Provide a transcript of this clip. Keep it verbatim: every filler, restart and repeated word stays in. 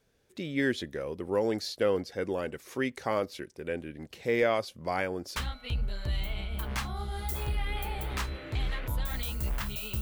Fifty years ago, the Rolling Stones headlined a free concert that ended in chaos, violence,